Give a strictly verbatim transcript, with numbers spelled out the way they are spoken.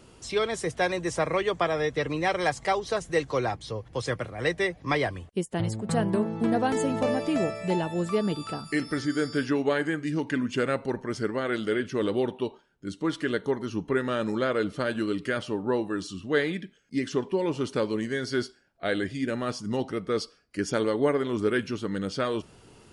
Acciones están en desarrollo para determinar las causas del colapso. José Pernalete, Miami. Están escuchando un avance informativo de La Voz de América. El presidente Joe Biden dijo que luchará por preservar el derecho al aborto después que la Corte Suprema anulara el fallo del caso Roe versus Wade y exhortó a los estadounidenses a elegir a más demócratas que salvaguarden los derechos amenazados.